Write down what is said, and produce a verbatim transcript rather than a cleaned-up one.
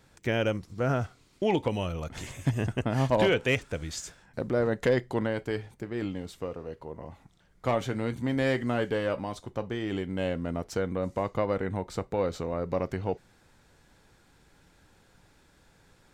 käydä vähän ulkomaillakin, työtehtävissä. Jag blev en keikko ner till, till Vilnius förra veckan och kanske nu inte min egna idé att man skulle ta bilen ner, men att sen då en par kaverin hoxa på så var jag bara till hopp.